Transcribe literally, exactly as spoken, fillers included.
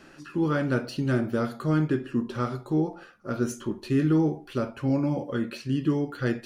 Plurajn latinajn verkojn de Plutarko, Aristotelo, Platono, Eŭklido kaj